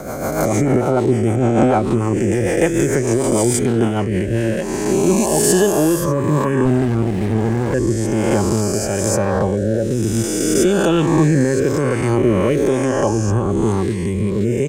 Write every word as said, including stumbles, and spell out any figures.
everything is oxygen यहाँ पे देखिए oxygen OS fourteen point one में यहाँ पे देखिए सारे सारे टॉपिक सेम कलर को ही मैच करते हैं बट यहाँ पे व्हाइट कलर के टॉपिक यहाँ पे देखने को मिलते हैं।